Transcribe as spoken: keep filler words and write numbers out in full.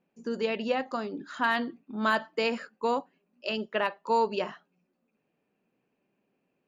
Estudiaría con Jan Matejko en Cracovia.